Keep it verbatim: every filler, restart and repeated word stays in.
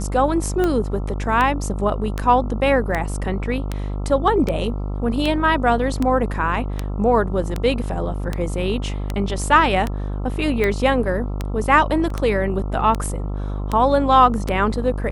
things going smooth with the tribes of what we called the Beargrass country, till one day, when he and my brothers Mordecai, Mord was a big fella for his age, and Josiah, a few years younger, was out in the clearin' with the oxen, hauling logs down to the crick.